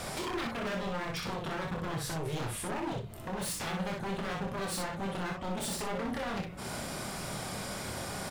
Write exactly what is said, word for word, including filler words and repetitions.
Forma a Coreia do Norte controla a população via fome, o Estado vai controlar a população, vai controlar todo o sistema bancário.